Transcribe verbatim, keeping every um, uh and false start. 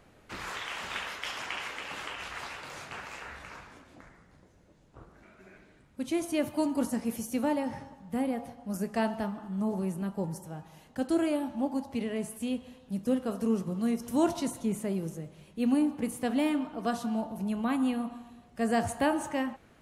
Участие в конкурсах и фестивалях дарят музыкантам новые знакомства, которые могут перерасти не только в дружбу, но и в творческие союзы. И мы представляем вашему вниманию казахстанско